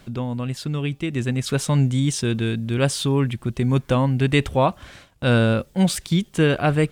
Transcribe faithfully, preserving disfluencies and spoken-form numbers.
dans, dans les sonorités des années soixante-dix, de, de la soul, du côté Motown, de Détroit. Euh, on se quitte avec